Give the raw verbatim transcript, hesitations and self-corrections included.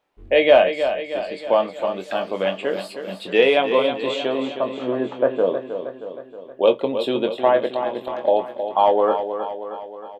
Hey guys, hey guys, this is Juan from Design for Ventures, and today I'm going to show you something really special. Welcome to the private of our